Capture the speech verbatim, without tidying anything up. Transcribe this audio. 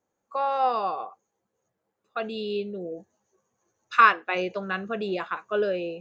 ก็พอดีหนูผ่านไปตรงนั้นพอดีอะค่ะ ก็เลย